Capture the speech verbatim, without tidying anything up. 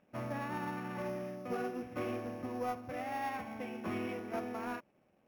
quando sinto sua pressa em derramar.